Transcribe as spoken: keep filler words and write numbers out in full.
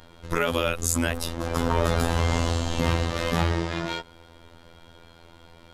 Право знать.